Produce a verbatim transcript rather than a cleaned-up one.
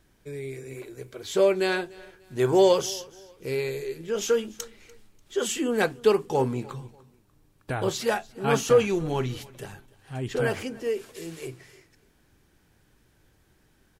de, de, de persona, de voz. Eh, yo soy yo soy un actor cómico. Está. O sea, no soy humorista. Yo la gente... Eh,